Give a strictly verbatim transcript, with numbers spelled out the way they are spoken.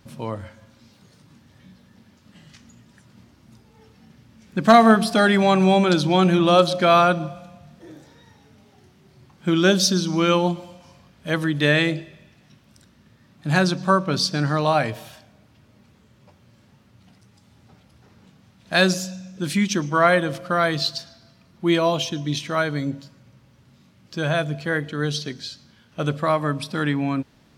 For the Proverbs thirty-one woman is one who loves God, who lives His will every day, and has a purpose in her life. As the future bride of Christ, we all should be striving to have the characteristics of the Proverbs thirty-one